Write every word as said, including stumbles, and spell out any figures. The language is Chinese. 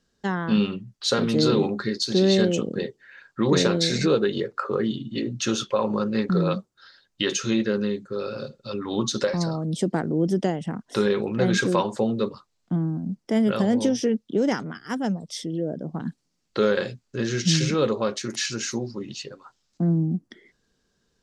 啊，嗯，三明治我们可以自己先准对备，如果想吃对热的也可以，也就是把我们那嗯。个野炊的那个呃炉子带上，哦，你就把炉子带上，对，我们那个是但就防风的嘛，嗯，但是可能就然后是有点麻烦吧，吃热的话，对，那是吃嗯热的话就吃的舒服一些嘛。嗯。